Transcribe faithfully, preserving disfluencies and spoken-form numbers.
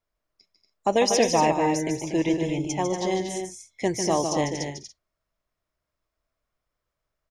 Other survivors included the intelligence consultant.